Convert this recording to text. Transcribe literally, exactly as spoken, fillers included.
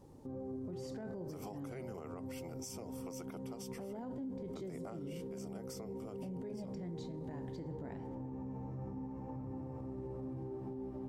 or struggle with them. The volcano eruption itself was a catastrophe. Allow them to just the ash be is an excellent virtue. And bring attention back to the breath.